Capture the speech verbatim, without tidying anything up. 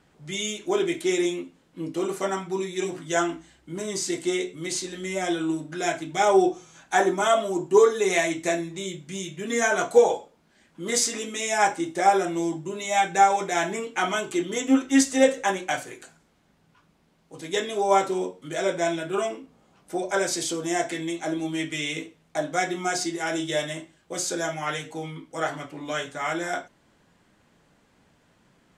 bi wala be kering ntolu fanam bulu Europe yang min seke misilmiya la lu blati bawo alimamu dole ay tandi bi dunia la ko misilmiya ti tala no dunia dawo da nin amanke Middle East ani Africa oto janni wo wato mbe ala dan la doron fo ala sesoniya ken nin almume be albadi masidi ali jane wassalamu alaikum wa rahmatullahi ta'ala